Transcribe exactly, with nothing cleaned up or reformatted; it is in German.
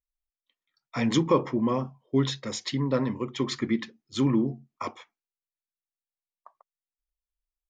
Ein Super Puma holt das Team dann im Rückzugsgebiet Zulu ab.